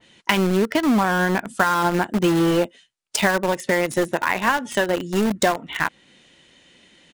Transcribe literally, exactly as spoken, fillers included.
and you can learn from the terrible experiences that I have so that you don't have.